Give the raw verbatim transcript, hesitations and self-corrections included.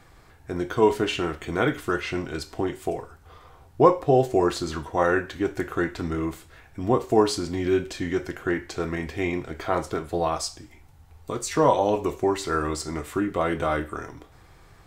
and the coefficient of kinetic friction is zero point four. What pull force is required to get the crate to move, and what force is needed to get the crate to maintain a constant velocity? Let's draw all of the force arrows in a free body diagram.